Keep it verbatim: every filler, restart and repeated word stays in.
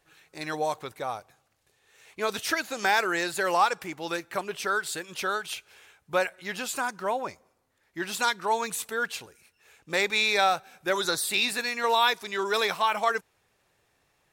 in your walk with God. You know, the truth of the matter is there are a lot of people that come to church, sit in church, but you're just not growing. You're just not growing spiritually. Maybe uh, there was a season in your life when you were really hot-hearted.